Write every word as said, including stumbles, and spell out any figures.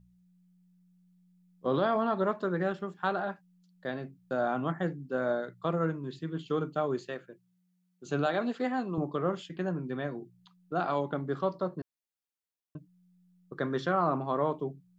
والله وانا جربت قبل كده اشوف حلقه كانت آه، عن واحد آه، قرر انه يسيب الشغل بتاعه ويسافر. بس اللي عجبني فيها انه ما قررش كده من دماغه، لا هو كان بيخطط وكان بيشتغل على مهاراته